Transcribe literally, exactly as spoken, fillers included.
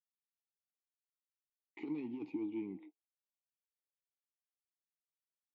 Can I get you a drink?